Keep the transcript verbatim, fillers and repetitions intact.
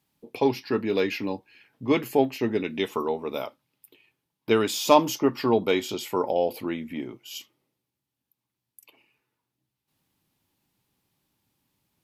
post-tribulational. Good folks are going to differ over that. There is some scriptural basis for all three views.